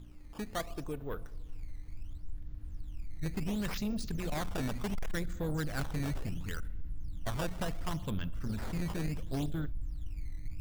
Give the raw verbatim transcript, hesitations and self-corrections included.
Keep up the good work. Nicodemus seems to be offering a pretty straightforward affirmation here, a heart-like compliment from a seasoned, older